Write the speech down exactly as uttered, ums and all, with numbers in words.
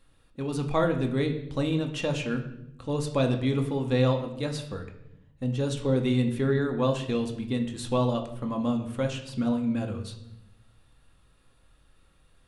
It was a part of the great plain of Cheshire, close by the beautiful Vale of Gesford, and just where the inferior Welsh hills begin to swell up from among fresh-smelling meadows.